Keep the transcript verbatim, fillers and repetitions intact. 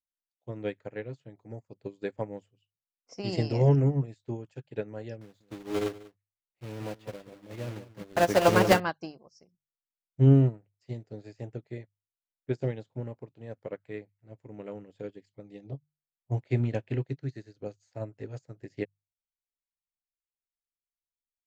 cuando hay carreras suben como fotos de famosos, Sí, diciendo: "Oh, es no, estuvo Shakira en Miami, estuvo, eh, Macherano en Miami". Entonces para fue hacerlo más como, llamativo, sí. mm, sí, entonces siento que, pues, también es como una oportunidad para que la Fórmula Uno se vaya expandiendo, aunque mira que lo que tú dices es bastante, bastante cierto.